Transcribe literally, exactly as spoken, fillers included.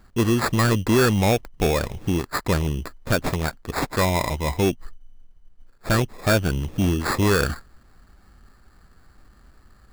"It is my dear Maltboy," he exclaimed, catching at the straw of a hope. "Thank heaven he is here."